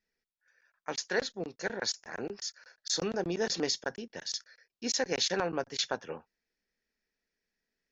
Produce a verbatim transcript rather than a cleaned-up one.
Els tres búnquers restants són de mides més petites i segueixen el mateix patró.